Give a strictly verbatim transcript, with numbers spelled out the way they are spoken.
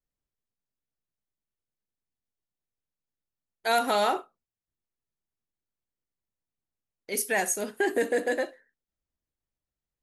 Aham. Expresso.